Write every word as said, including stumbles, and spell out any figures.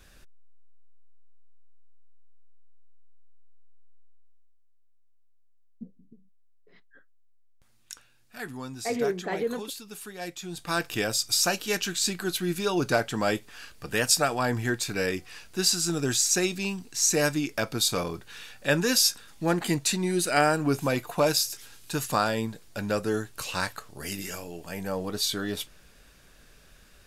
Hi, everyone. This is Doctor Mike, host of the free iTunes podcast, Psychiatric Secrets Revealed with Doctor Mike, but that's not why I'm here today. This is another Saving Savvy episode, and this one continues on with my quest to find another clock radio. I know, what a serious...